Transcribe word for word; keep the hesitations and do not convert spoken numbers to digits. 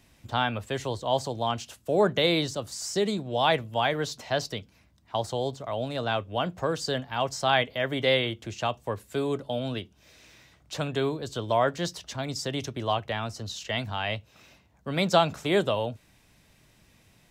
Meantime, officials also launched four days of citywide virus testing. Households are only allowed one person outside every day to shop for food only. Chengdu is the largest Chinese city to be locked down since Shanghai. Remains unclear, though,